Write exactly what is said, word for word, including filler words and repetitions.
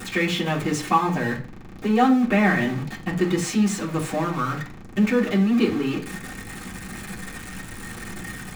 administration of his father, the young baron, at the decease of the former, entered immediately